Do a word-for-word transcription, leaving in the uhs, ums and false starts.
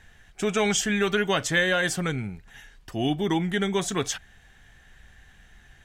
조정 신료들과 제야에서는 도읍을 옮기는 것으로 차...